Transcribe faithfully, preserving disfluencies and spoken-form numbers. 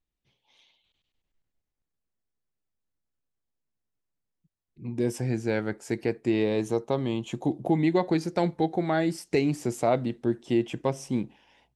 Dessa reserva que você quer ter, é exatamente. Co- comigo a coisa tá um pouco mais tensa, sabe? Porque, tipo assim.